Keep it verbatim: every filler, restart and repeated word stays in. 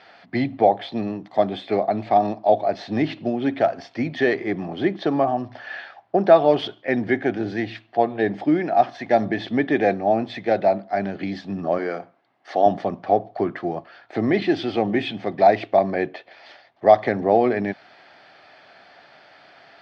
Beatboxen konntest du anfangen, auch als Nichtmusiker, als D J eben Musik zu machen. Und daraus entwickelte sich von den frühen achtzigern bis Mitte der neunziger dann eine riesen neue Form von Popkultur. Für mich ist es so ein bisschen vergleichbar mit Rock'n'Roll in den